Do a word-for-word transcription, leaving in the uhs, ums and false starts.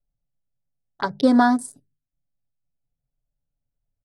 開けます。